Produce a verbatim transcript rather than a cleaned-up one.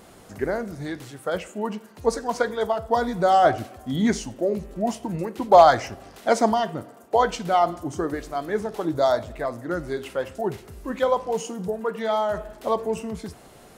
grandes redes de fast food, você consegue levar qualidade, e isso com um custo muito baixo. Essa máquina pode te dar o sorvete na mesma qualidade que as grandes redes de fast food, porque ela possui bomba de ar, ela possui um sistema